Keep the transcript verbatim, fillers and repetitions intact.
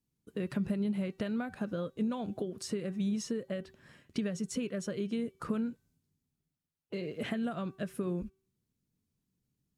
kampagnen her i Danmark har været enormt god til at vise, at diversitet altså ikke kun øh, handler om at få